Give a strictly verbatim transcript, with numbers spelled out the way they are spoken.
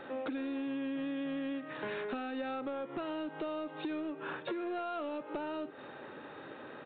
Glee, I am a part of you, you are a part